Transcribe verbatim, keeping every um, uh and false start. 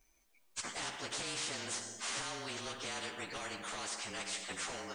Applications, how we look at it regarding cross-connection control